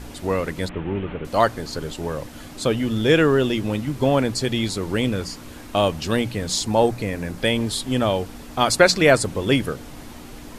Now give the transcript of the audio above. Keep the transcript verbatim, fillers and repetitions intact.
this world, against the rulers of the darkness of this world. So you literally, when you going into these arenas of drinking, smoking, and things, you know, uh, especially as a believer,